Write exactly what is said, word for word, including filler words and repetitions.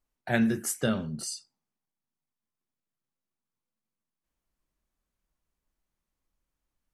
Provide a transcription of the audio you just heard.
And its stones.